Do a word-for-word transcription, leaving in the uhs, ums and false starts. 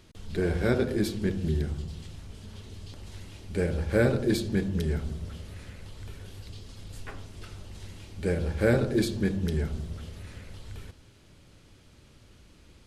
Der Herr ist mit mir. Der Herr ist mit mir. Der Herr ist mit mir.